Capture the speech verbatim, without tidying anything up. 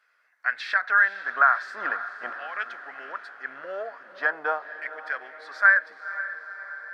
and shattering the glass ceiling in order to promote a more gender equitable society.